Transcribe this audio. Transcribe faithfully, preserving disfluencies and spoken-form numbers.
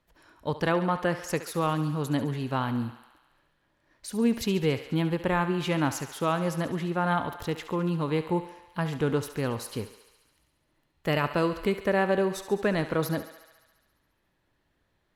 O traumatech sexuálního zneužívání. Svůj příběh v něm vypráví žena sexuálně zneužívaná od předškolního věku až do dospělosti. Terapeutky, které vedou skupiny pro zne...